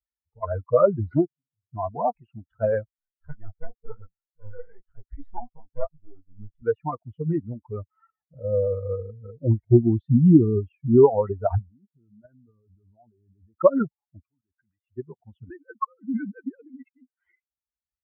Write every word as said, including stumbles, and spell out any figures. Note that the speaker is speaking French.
pour l'alcool, des institutions à boire qui sont très, très bien faites, euh, euh, très puissantes en termes de, de motivation à consommer. Donc, euh, euh, on le trouve aussi euh, sur les arabiques, même euh, devant les, les écoles, on trouve des publicités pour consommer de l'alcool, de la bière, du whisky.